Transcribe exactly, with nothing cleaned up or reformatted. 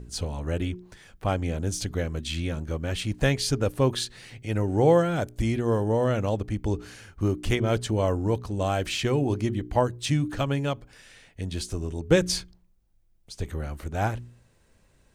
so already. Find me on Instagram at Gian Gomeshi. Thanks to the folks in Aurora at Theater Aurora and all the people who came out to our Rook Live show. We'll give you part two coming up in just a little bit. Stick around for that.